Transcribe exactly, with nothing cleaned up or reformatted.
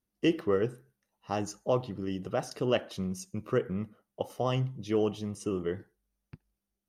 Ickworth has arguably the best collections in Britain of fine Georgian silver.